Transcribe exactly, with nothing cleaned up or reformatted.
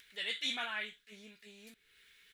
อยากได้ธีมอะไรธีมธีม